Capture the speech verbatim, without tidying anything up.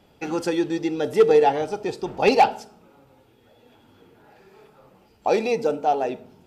छ यो दुई दिनमा जे भइराखेको छ त्यस्तो भइराख्छ। अहिले जनतालाई